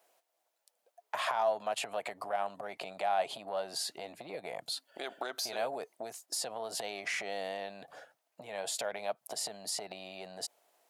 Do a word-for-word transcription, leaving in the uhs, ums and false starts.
how much of like a groundbreaking guy he was in video games. It rips you it. know, with, with Civilization, you know, starting up the SimCity and the